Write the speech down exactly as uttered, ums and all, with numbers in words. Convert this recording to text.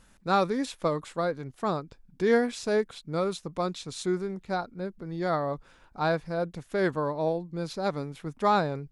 Now these folks right in front, dear sakes knows the bunch of soothing catnip and yarrow I've had to favor old Miss Evans with dryin'.